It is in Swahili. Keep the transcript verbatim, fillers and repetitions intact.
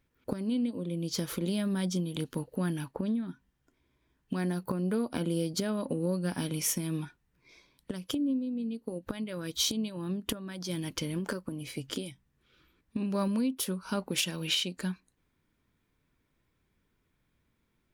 Kwa nini ulinichafulia maji nilipokuwa nakunywa? Mwana-kondoo aliyejawa uoga alisema, lakini mimi niko upande wa chini wa mto, maji yanateremka kunifikia. Mbwa mwitu hakushawishika.